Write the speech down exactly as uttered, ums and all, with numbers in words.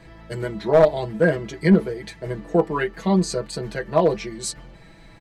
and then draw on them to innovate and incorporate concepts and technologies